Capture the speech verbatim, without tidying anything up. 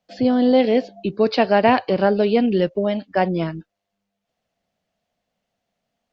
Zioen legez, ipotxak gara erraldoien lepoen gainean.